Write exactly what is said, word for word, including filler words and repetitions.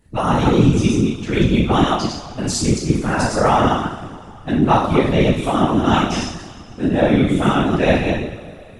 Lie easy, treat me mild, and sticks me faster on, and lucky if they had found the night, than though you found the dead.